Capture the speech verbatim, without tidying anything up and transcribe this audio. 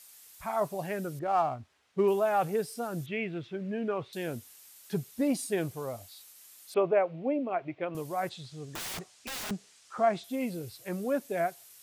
powerful hand of God who allowed His Son, Jesus, who knew no sin, to be sin for us so that we might become the righteousness of God in Christ Jesus. And with that,